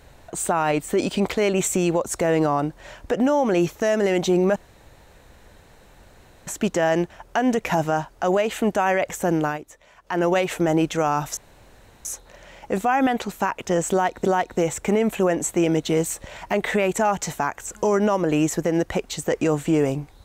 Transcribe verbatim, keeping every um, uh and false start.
outside so that you can clearly see what's going on. But normally thermal imaging must be done undercover, away from direct sunlight and away from any drafts. Environmental factors like, like this can influence the images and create artefacts or anomalies within the pictures that you're viewing.